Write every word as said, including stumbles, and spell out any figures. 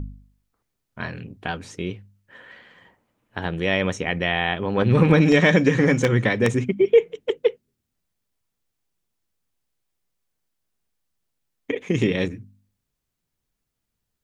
Mantap sih. Alhamdulillah ya masih ada momen-momennya. Jangan sampai gak ada sih. Iya.